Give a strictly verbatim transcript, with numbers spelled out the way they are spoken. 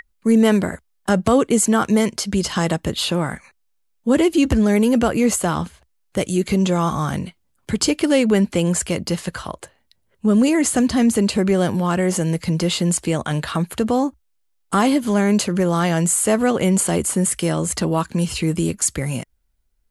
Remember, a boat is not meant to be tied up at shore. What have you been learning about yourself that you can draw on, particularly when things get difficult? When we are sometimes in turbulent waters and the conditions feel uncomfortable, I have learned to rely on several insights and skills to walk me through the experience.